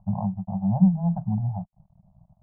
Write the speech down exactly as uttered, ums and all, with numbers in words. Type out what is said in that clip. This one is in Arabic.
فاهم قصدك آه، زمان الدنيا كانت مريحة.